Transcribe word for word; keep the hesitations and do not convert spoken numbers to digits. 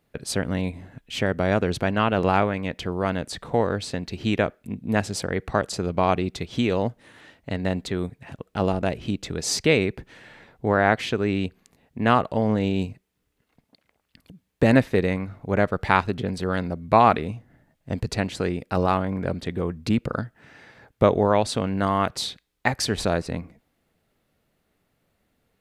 but certainly shared by others, by not allowing it to run its course and to heat up necessary parts of the body to heal, and then to allow that heat to escape, we're actually not only benefiting whatever pathogens are in the body and potentially allowing them to go deeper, but we're also not exercising